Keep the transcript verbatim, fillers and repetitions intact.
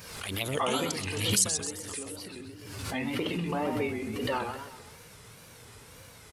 I never I think it might be the dark.